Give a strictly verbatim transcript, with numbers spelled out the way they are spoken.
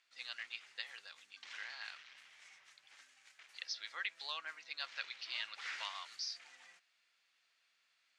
Thing underneath there that we need to grab. Yes, we've already blown everything up that we can with the bombs.